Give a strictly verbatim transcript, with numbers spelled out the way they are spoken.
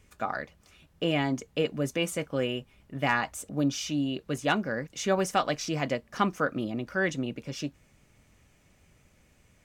guard. And it was basically that when she was younger, she always felt like she had to comfort me and encourage me because she